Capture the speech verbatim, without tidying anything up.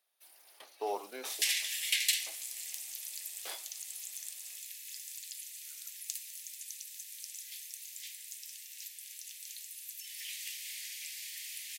Doğru diyorsun.